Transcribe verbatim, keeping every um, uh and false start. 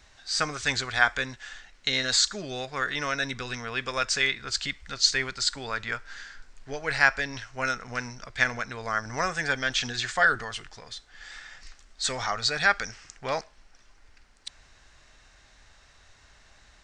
some of the things that would happen in a school, or you know, in any building really, but let's say let's keep let's stay with the school idea. What would happen when when a panel went into alarm? And one of the things I mentioned is your fire doors would close. So how does that happen? Well,